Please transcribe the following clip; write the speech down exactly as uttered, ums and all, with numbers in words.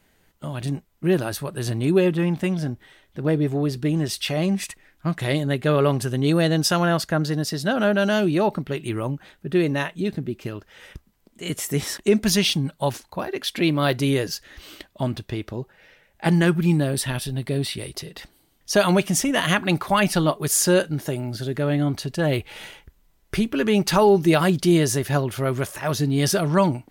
Oh, I didn't realise, what, there's a new way of doing things and the way we've always been has changed? Okay, and they go along to the new way, and then someone else comes in and says, no, no, no, no, you're completely wrong. For doing that, you can be killed. It's this imposition of quite extreme ideas onto people, and nobody knows how to negotiate it. So, and we can see that happening quite a lot with certain things that are going on today. People are being told the ideas they've held for over a thousand years are wrong.